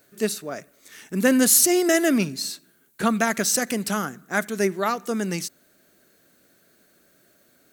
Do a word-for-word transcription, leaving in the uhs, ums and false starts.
this way. And then the same enemies come back a second time after they rout them and they